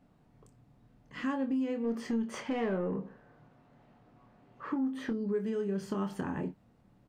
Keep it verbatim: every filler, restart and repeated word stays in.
how to be able to tell who to reveal your soft side.